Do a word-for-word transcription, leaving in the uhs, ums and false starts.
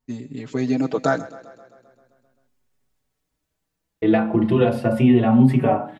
y, y fue lleno total. Las culturas así de la música